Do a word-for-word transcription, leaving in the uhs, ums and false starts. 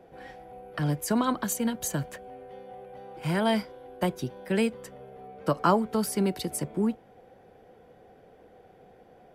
Ale co mám asi napsat? Hele, tati, klid, to auto si mi přece půjde.